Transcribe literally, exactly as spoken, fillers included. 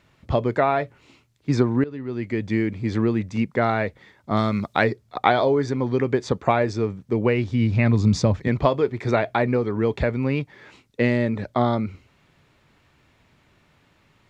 public eye. He's a really, really good dude. He's a really deep guy. Um, I I always am a little bit surprised of the way he handles himself in public because I, I know the real Kevin Lee. And um,